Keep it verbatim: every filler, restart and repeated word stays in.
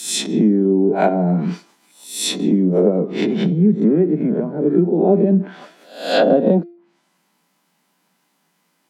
to, um, to vote. Can you do it if you don't have a Google login? Uh, I think